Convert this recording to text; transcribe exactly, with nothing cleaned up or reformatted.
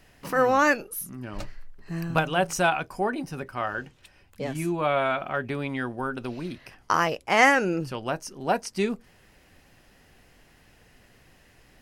For once. No. Um, but let's, uh, according to the card, yes. you uh, are doing your word of the week. I am. So let's let's do...